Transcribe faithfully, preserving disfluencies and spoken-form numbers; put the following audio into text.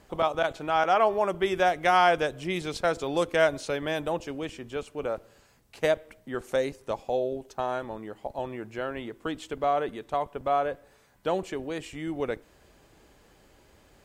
about that tonight. I don't want to be that guy that Jesus has to look at and say, man, don't you wish you just would have kept your faith the whole time on your on your journey? You preached about it, you talked about it. Don't you wish you would have